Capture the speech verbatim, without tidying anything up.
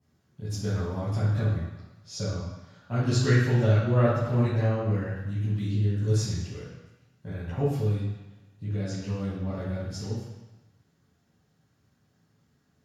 It's been a long time coming. So I'm just grateful that we're at the point now where you can be here listening to it. And hopefully you guys enjoy what I got in store.